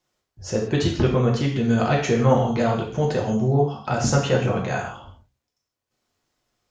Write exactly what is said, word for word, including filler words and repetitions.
Cette petite locomotive demeure actuellement en gare de Pont-et-Rembourg à Saint-Pierre-du-Regard.